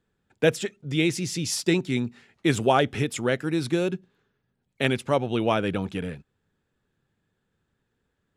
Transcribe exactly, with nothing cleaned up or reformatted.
That's just, the A C C stinking is why Pitt's record is good, and it's probably why they don't get in.